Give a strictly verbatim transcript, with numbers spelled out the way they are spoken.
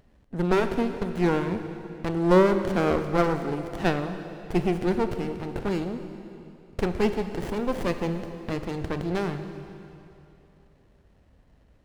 The Marquis of Durham and Lord Charles Wellesley's tale to his little king and queen, completed December second, eighteen twenty-nine.